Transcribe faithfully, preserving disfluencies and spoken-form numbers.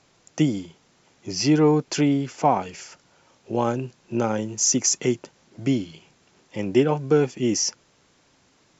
T Zero three five one nine six eight B and Date of birth IS